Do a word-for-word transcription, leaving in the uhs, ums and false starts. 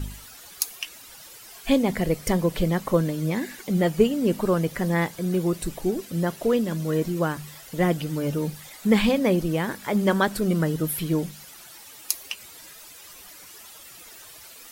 Hena ka rectangle kena kona inya na thiini kuronekana ni gutuku na kwina mweri wa rangi mweru na hena iria na matu ni mairu biu.